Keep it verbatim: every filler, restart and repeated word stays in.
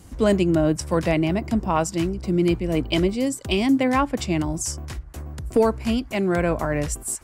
blending modes for dynamic compositing to manipulate images and their alpha channels. For paint and roto artists,